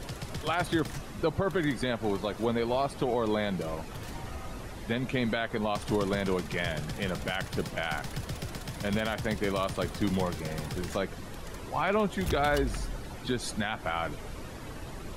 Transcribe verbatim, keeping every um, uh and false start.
last year, the perfect example was like when they lost to Orlando, then came back and lost to Orlando again in a back-to-back. And then I think they lost like two more games. It's like, why don't you guys just snap out of it?